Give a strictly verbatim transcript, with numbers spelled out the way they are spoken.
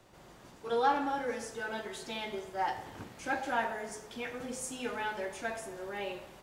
What a lot of motorists don't understand is that truck drivers can't really see around their trucks in the rain.